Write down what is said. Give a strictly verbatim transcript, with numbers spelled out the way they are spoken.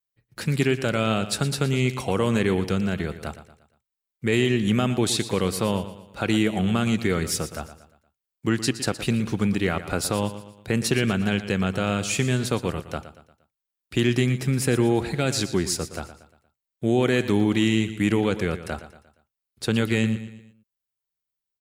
큰 길을 따라 천천히 걸어 내려오던 날이었다. 매일 이만 보씩 걸어서 발이 엉망이 되어 있었다. 물집 잡힌 부분들이 아파서 벤치를 만날 때마다 쉬면서 걸었다. 빌딩 틈새로 해가 지고 있었다. 오월의 노을이 위로가 되었다. 저녁엔